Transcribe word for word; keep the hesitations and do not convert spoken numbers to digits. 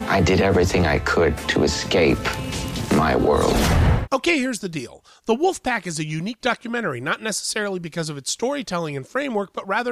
I did everything I could to escape my world. Okay, here's the deal. The Wolfpack is a unique documentary, not necessarily because of its storytelling and framework, but rather